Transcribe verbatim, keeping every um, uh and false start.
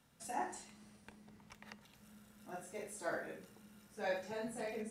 Set. Let's get started. So I have ten seconds